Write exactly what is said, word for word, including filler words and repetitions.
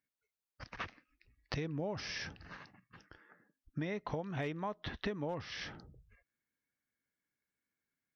til Mors. Vi kom heim att til Mors.